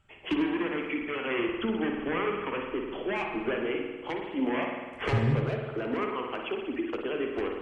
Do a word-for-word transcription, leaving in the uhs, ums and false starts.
Si vous voulez récupérer tous vos points, il faut rester trois années, trente-six mois, sans commettre la moindre infraction qui puisse retirer des points.